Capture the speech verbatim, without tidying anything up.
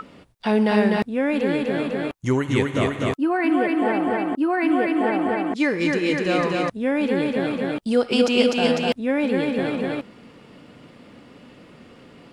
Oh no, no. You're an idiot. You're an idiot. You're an idiot. You're an idiot. You're an idiot. You're an idiot. You're an idiot. You're an idiot.